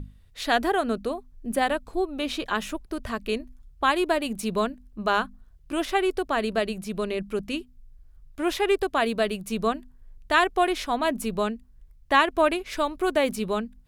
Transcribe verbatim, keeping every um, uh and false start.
সাধারণত, যারা খুব বেশি আসক্ত থাকেন পারিবারিক জীবন বা প্রসারিত পারিবারিক জীবনের প্রতি, প্রসারিত পারিবারিক জীবন, তারপরে সমাজ জীবন, তারপরে সম্প্রদায় জীবন।